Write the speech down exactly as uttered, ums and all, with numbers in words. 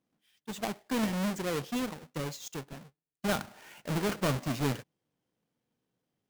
Dus wij kunnen niet reageren op deze stukken. Ja, en de rechtbank die zegt,